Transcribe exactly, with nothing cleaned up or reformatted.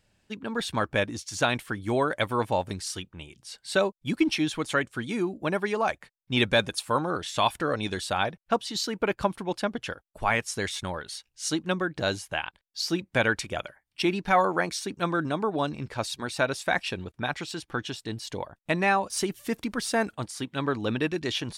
Sleep Number Smart Bed is designed for your ever-evolving sleep needs, so you can choose what's right for you whenever you like. Need a bed that's firmer or softer on either side? Helps you sleep at a comfortable temperature, quiets their snores. Sleep Number does that. Sleep better together. J D Power ranks Sleep Number number one in customer satisfaction with mattresses purchased in-store. And now, save fifty percent on Sleep Number limited edition